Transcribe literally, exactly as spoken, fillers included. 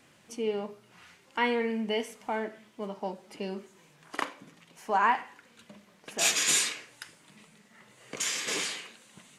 to iron this part, well, the whole tube, flat. So